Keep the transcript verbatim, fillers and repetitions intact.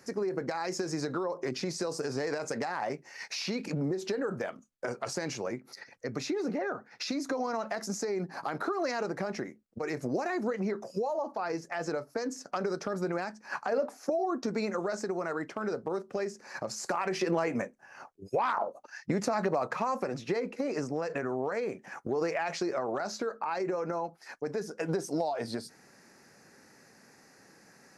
Basically, if a guy says he's a girl and she still says, hey, that's a guy, she misgendered them, uh, essentially. But she doesn't care. She's going on X and saying, I'm currently out of the country, but if what I've written here qualifies as an offense under the terms of the new act, I look forward to being arrested when I return to the birthplace of Scottish Enlightenment. Wow. You talk about confidence. J K is letting it rain. Will they actually arrest her? I don't know. But this, this law is just...